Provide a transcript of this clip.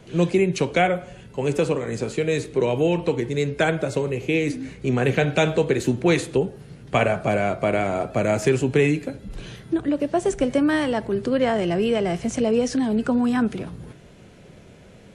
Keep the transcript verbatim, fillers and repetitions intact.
No quieren chocar con estas organizaciones pro aborto que tienen tantas O N Ges y manejan tanto presupuesto para, para, para, para hacer su prédica. No, lo que pasa es que el tema de la cultura de la vida, la defensa de la vida es un abanico muy amplio.